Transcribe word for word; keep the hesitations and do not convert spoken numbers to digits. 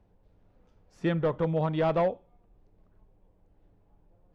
CM doctor Mohan Yadav